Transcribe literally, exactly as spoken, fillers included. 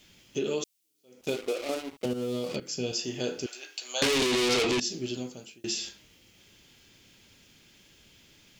It also reflected the unparalleled access he had to, to many leaders of these regional countries.